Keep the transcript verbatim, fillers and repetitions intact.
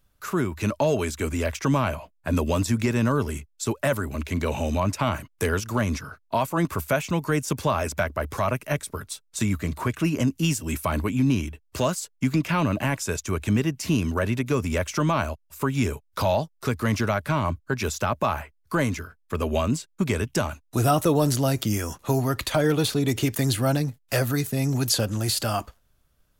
Crew can always go the extra mile, and the ones who get in early so everyone can go home on time. There's Grainger, offering professional-grade supplies backed by product experts so you can quickly and easily find what you need. Plus, you can count on access to a committed team ready to go the extra mile for you. Call, click Grainger dot com, or just stop by. Grainger, for the ones who get it done. Without the ones like you, who work tirelessly to keep things running, everything would suddenly stop.